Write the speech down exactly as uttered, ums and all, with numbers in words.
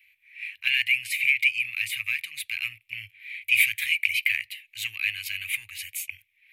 Allerdings fehlte ihm als Verwaltungsbeamten die Verträglichkeit so einer seiner Vorgesetzten.